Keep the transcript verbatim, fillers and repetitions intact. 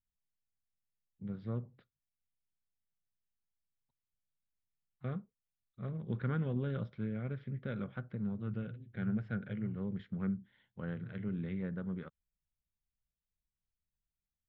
بالظبط. اه. اه وكمان والله اصل عارف انت لو حتى الموضوع ده كانوا مثلا قالوا اللي هو مش مهم، ولا قالوا اللي هي ده ما